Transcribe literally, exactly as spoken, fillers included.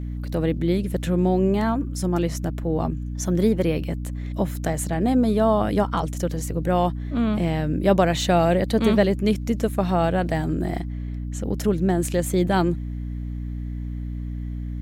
Och då var det blyg, för jag tror många som man lyssnar på som driver eget ofta är sådär, nej men jag, jag har alltid trott att det ska gå bra. Mm. Eh, jag bara kör. Jag tror att mm. det är väldigt nyttigt att få höra den eh, så otroligt mänskliga sidan.